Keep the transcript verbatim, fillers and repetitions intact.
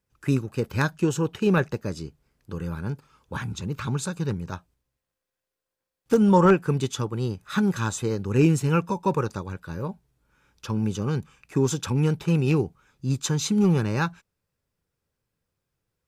귀국해 대학 교수로 퇴임할 때까지 노래와는 완전히 담을 쌓게 됩니다. 뜬모를 금지 처분이 한 가수의 노래 인생을 꺾어버렸다고 할까요? 정미조는 교수 정년 퇴임 이후 이천십육 년에야